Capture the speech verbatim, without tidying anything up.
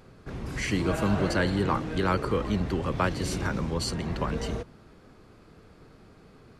是一个分布在伊朗、伊拉克、印度和巴基斯坦的穆斯林团体。